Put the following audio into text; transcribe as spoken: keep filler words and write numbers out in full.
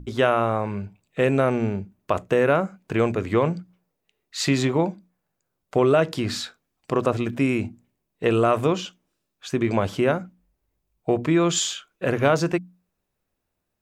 για έναν πατέρα τριών παιδιών, σύζυγο, πολλάκις πρωταθλητή Ελλάδος στην πυγμαχία, ο οποίος εργάζεται